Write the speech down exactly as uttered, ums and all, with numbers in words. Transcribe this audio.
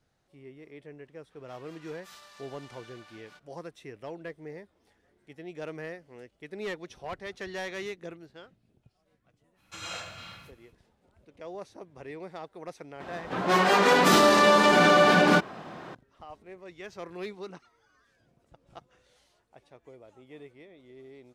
कि ये eight hundred का उसके बराबर में जो है वो वन थाउजेंड की है। बहुत अच्छी है, राउंड नेक में है। कितनी गर्म है, कितनी है, कुछ हॉट है, चल जाएगा ये गर्म से। हाँ चलिए, तो क्या हुआ, सब भरे हुए हैं, आपका बड़ा सन्नाटा है। आपने बस यस और नो ही बोला। अच्छा कोई बात नहीं, ये देखिए ये